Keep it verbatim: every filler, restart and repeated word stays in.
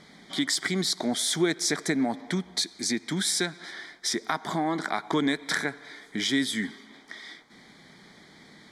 qui exprime ce qu'on souhaite certainement toutes et tous, c'est apprendre à connaître Jésus.